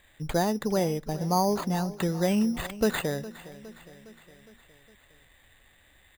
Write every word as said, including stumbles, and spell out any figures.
dragged away by the mall's now deranged butcher.